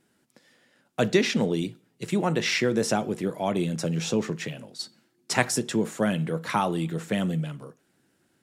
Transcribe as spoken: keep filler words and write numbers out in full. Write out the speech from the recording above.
Additionally, if you wanted to share this out with your audience on your social channels, text it to a friend or colleague or family member,